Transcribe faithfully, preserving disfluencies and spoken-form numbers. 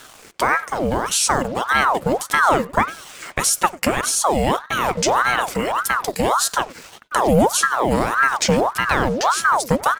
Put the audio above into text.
Tornano assorbire queste acque e staccarsi e aggiungere la ferita di questo. Dall'inizio della guerra le ricette d'oggi sono state